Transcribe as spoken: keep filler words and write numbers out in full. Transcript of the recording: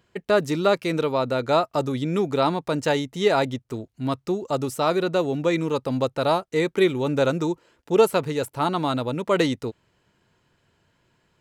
ಬೆಟ್ಟ ಜಿಲ್ಲಾ ಕೇಂದ್ರವಾದಾಗ ಅದು ಇನ್ನೂ ಗ್ರಾಮ ಪಂಚಾಯಿತಿಯೇ ಆಗಿತ್ತು ಮತ್ತು ಅದು ಸಾವಿರದ ಒಂಬೈನೂರ ತೊಂಬತ್ತರ ಏಪ್ರಿಲ್ ಒಂದರಂದು ಪುರಸಭೆಯ ಸ್ಥಾನಮಾನವನ್ನು ಪಡೆಯಿತು.